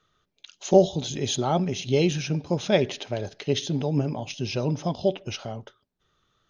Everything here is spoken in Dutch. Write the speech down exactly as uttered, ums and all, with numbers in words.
Volgens de islam is Jezus een profeet, terwijl het christendom hem als de zoon van God beschouwt.